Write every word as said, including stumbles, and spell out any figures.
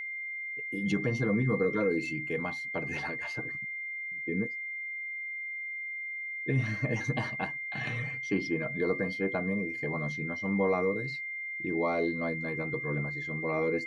Y yo pensé lo mismo, pero claro, ¿y si quemas parte de la casa? ¿Entiendes? Sí, sí, no. Yo lo pensé también y dije, bueno, si no son voladores, igual no hay, no hay tanto problema. Si son voladores,